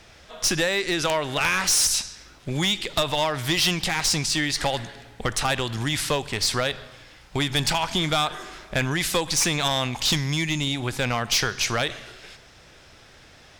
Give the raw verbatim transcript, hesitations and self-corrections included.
Today is our last week of our vision casting series called, or titled, Refocus, right? We've been talking about and refocusing on community within our church, right?